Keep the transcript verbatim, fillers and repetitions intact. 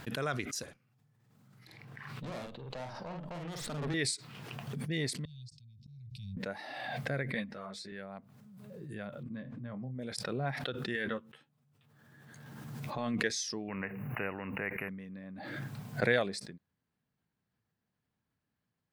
niitä lävitse. Joo, tuota, on, on nostanut viisi, viisi mielestäni tärkeintä, tärkeintä asiaa. Ja ne, ne on mun mielestä lähtötiedot, hankesuunnittelun tekeminen, realistinen